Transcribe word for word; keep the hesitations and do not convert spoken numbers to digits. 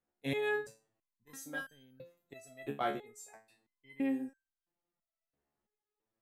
And this methane is emitted by the insect. It is